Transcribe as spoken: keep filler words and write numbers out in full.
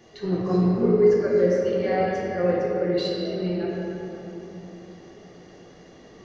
umurwa mukuru witwa Brasilia kikaba gikoresha indimi na.